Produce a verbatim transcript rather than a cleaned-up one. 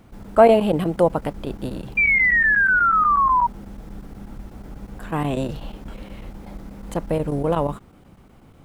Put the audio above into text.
ก็ยังเห็นทำตัวปกติดีใครจะไปรู้เราว่า